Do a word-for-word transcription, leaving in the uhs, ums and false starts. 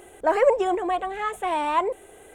เราให้มันยืมทำไมตั้งห้าแสน